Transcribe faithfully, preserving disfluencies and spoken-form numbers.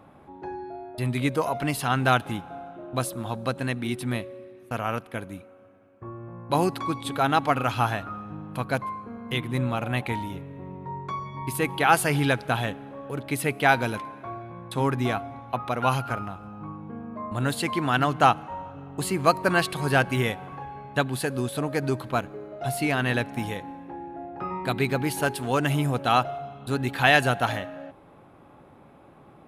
जिंदगी तो अपनी शानदार थी, बस मोहब्बत ने बीच में शरारत कर दी। बहुत कुछ चुकाना पड़ रहा है फकत एक दिन मरने के लिए। किसे क्या सही लगता है और किसे क्या गलत, छोड़ दिया अब परवाह करना। मनुष्य की मानवता उसी वक्त नष्ट हो जाती है जब उसे दूसरों के दुख पर हंसी आने लगती है। कभी कभी सच वो नहीं होता जो दिखाया जाता है,